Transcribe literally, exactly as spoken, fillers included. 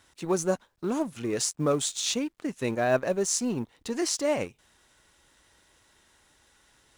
She was the loveliest, most shapely thing I have ever seen, to this day.